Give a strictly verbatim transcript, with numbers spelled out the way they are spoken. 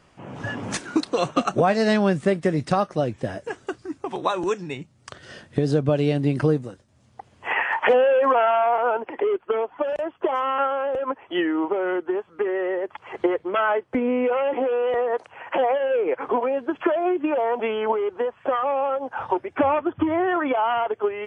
Why did anyone think that he talked like that? But why wouldn't he? Here's our buddy Andy in Cleveland. Hey, Ron, it's the first time you've heard this bit. It might be a hit. Hey, who is this crazy Andy with this song? Hope he calls us periodically.